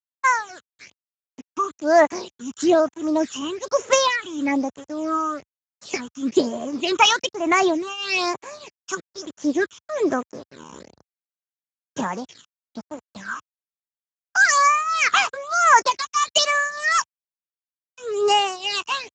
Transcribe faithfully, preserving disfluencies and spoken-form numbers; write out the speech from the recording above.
一応君の専属フェアリーなんだけど、最近全然頼ってくれないよね。ちょっぴり傷つくんだけど。ってあれ？どこ行った？ああ！もう高まってる！ねえ、